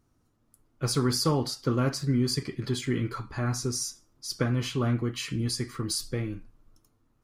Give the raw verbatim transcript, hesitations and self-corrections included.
As a result, the Latin music industry encompasses Spanish-language music from Spain.